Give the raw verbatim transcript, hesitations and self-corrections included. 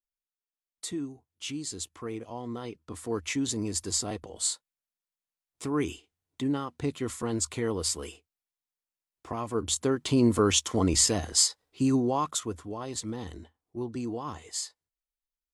two. Jesus prayed all night before choosing his disciples. three. Do not pick your friends carelessly. Proverbs thirteen verse twenty says, "He who walks with wise men will be wise."